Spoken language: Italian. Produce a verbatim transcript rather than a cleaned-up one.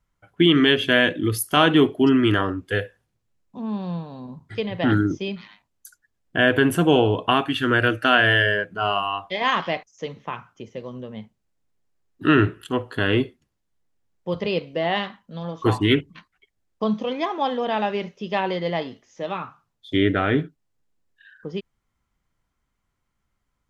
Qui invece è lo stadio culminante. Mm, che ne Mm. pensi? Eh, pensavo apice, ma in realtà è da... È Apex, infatti, secondo me. Mm, ok, Potrebbe, eh? Non lo so. così. Controlliamo allora la verticale della X, va? Sì, dai. Così